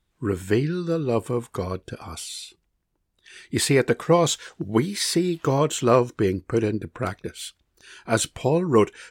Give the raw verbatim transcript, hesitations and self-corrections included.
reveal the love of God to us. You see, at the cross, we see God's love being put into practice. As Paul wrote,